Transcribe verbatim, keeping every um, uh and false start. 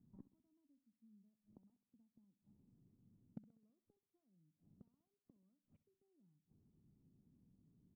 The local train bound for Shibuya.